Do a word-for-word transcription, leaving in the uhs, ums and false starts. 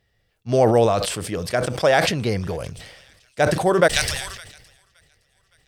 more rollouts for Fields. Got the play action game going. Got the quarterback. Got the quarterback.